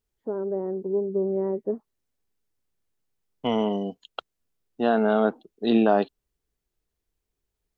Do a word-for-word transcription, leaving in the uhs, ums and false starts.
şu anda yani bulunduğum yerde. Hmm. Yani evet illa